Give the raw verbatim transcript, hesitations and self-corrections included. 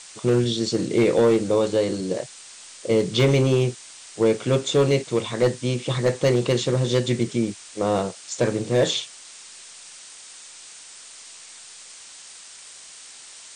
تكنولوجيز ال إيه آي اللي هو زي الجيميني وكلود سونيت والحاجات دي. في حاجات تانية كده شبه جات جي بي تي، ما استخدمتهاش.